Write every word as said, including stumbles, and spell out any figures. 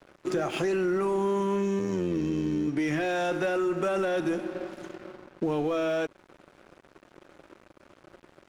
حل بهذا البلد ووالد